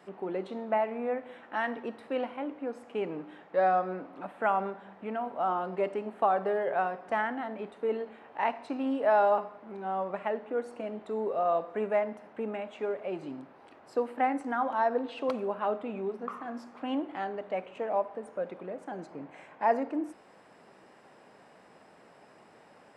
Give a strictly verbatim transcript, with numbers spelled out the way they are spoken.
collagen barrier, and it will help your skin um, from you know uh, getting further uh, tan, and it will actually uh, uh, help your skin to uh, prevent premature aging. So friends, now I will show you how to use the sunscreen and the texture of this particular sunscreen. As you can see,